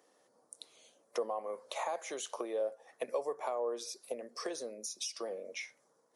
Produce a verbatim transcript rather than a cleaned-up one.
Dormammu captures Clea and overpowers and imprisons Strange.